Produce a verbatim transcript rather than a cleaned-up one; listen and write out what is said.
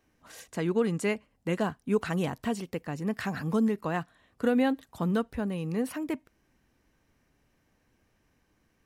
자, 요걸 이제 내가 요 강이 얕아질 때까지는 강 안 건널 거야. 그러면 건너편에 있는 상대